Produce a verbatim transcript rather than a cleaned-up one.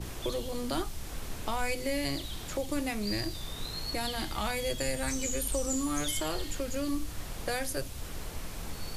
grubunda aile çok önemli. Yani ailede herhangi bir sorun varsa çocuğun derse